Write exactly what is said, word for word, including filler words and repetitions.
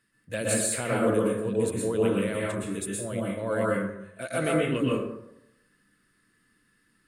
That's, That's kind of what it is boiling down to at this point. Barring, I mean, look,